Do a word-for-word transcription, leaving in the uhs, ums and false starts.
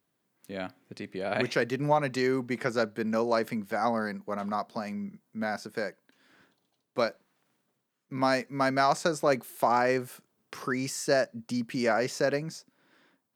Yeah, the D P I. Which I didn't want to do because I've been no-lifing Valorant when I'm not playing Mass Effect. But my my mouse has like five preset D P I settings.